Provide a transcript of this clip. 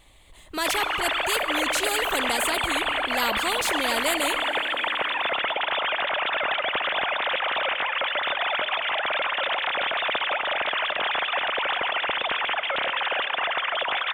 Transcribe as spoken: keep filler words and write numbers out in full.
माझ्या प्रत्येक म्युच्युअल फंडासाठी लाभांश मिळाल्याने